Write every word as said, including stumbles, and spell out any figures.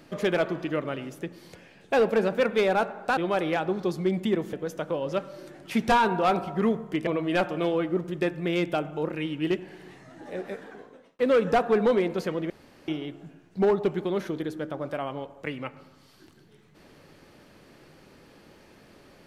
succedere a tutti i giornalisti. L'hanno presa per vera, Mario Maria ha dovuto smentire questa cosa, citando anche i gruppi che abbiamo nominato noi, gruppi death metal orribili, e, e noi da quel momento siamo diventati molto più conosciuti rispetto a quanto eravamo prima.